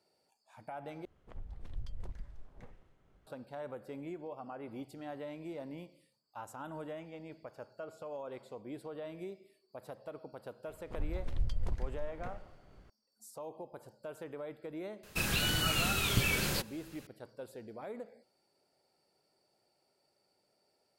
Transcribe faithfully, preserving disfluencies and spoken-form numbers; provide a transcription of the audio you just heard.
हटा देंगे, संख्याएं बचेंगी वो हमारी रीच में आ जाएंगी, यानी आसान हो जाएंगी, यानी पचहत्तर, सौ और एक सौ बीस हो जाएंगी। पचहत्तर को पचहत्तर से करिए हो जाएगा, सौ को पचहत्तर से डिवाइड करिए, बीस भी पचहत्तर से डिवाइड